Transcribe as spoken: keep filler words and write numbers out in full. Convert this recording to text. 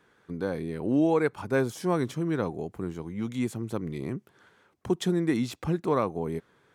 근데 예, 오월에 바다에서 수영하기 처음이라고 보내주셨고 육이삼삼 님 포천인데 이십팔 도라고 예.